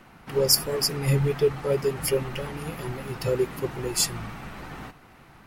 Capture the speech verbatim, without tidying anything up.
It was first inhabited by the Frentani and Italic population.